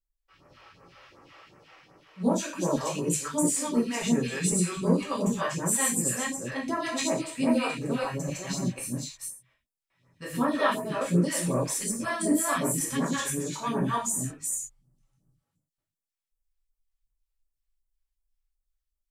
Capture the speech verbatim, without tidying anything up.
Water quality is constantly measured using remote automatic sensors and double-checked periodically by the technicians. The final output from this works is well inside the statutory requirements.